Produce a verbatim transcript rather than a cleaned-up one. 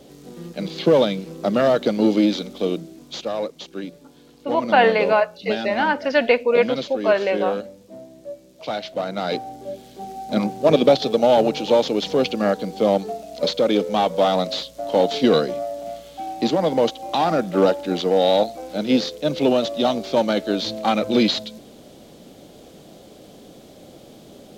and thrilling American movies include Starlet Street, तो वो कर लेगा अच्छे से ना, अच्छे से डेकोरेट उसको कर लेगा. Clash by Night, and one of the best of them all, which was also his first American film, a study of mob violence called Fury. He's one of the most honored directors of all, and he's influenced young filmmakers on at least